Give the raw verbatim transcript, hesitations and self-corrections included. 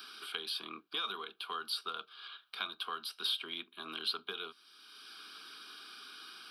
facing the other way towards the kind of towards the street, and there's a bit of